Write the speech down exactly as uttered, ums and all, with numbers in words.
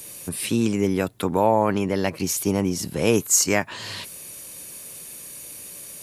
figli degli Ottoboni, della Cristina di Svezia.